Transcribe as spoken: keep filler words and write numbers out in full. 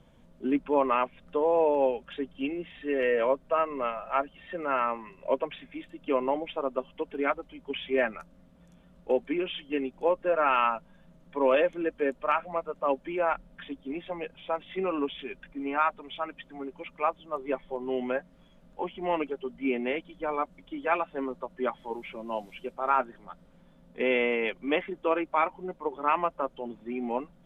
Λοιπόν, αυτό ξεκίνησε όταν άρχισε να, όταν ψηφίστηκε ο νόμος σαράντα οκτώ τριάντα του είκοσι ένα, ο οποίος γενικότερα προέβλεπε πράγματα τα οποία ξεκινήσαμε σαν σύνολο κτηνιάτρων, σαν επιστημονικός κλάδος να διαφωνούμε, όχι μόνο για το ντι εν έι και για άλλα, και για άλλα θέματα τα οποία αφορούσε ο νόμος. Για παράδειγμα, ε, μέχρι τώρα υπάρχουν προγράμματα των Δήμων